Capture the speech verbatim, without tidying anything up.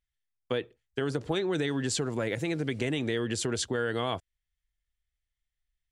But there was a point where they were just sort of like, I think at the beginning, they were just sort of squaring off.